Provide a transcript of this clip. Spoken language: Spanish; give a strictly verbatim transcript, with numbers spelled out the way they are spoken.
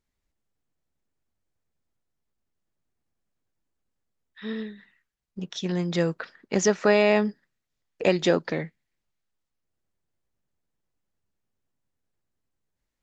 The Killing Joke. Ese fue el Joker.